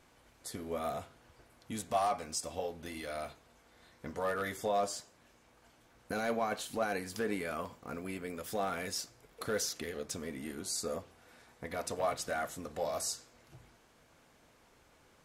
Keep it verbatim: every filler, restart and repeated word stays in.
to uh, use bobbins to hold the uh, embroidery floss. Then I watched Vladdy's video on weaving the flies. Chris gave it to me to use, so I got to watch that from the boss.